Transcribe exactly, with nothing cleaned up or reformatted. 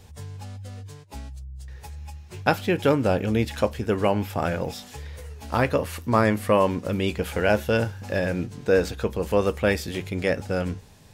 After you've done that, you'll need to copy the ROM files. I got mine from Amiga Forever, and there's a couple of other places you can get them.